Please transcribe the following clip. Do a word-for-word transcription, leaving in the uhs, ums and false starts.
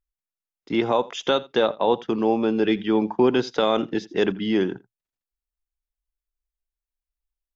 Die Hauptstadt der Autonomen Region Kurdistan ist Erbil.